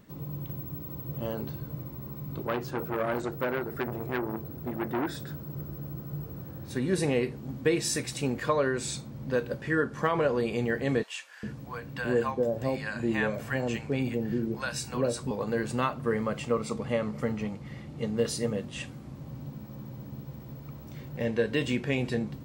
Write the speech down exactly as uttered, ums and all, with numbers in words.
And the whites of her eyes look better. The fringing here will be reduced. So using a base sixteen colors that appeared prominently in your image would, uh, would help, uh, help the, uh, the ham uh, fringing, fringing be, be less noticeable, less and there's not very much noticeable ham fringing in this image. And uh, DigiPaint and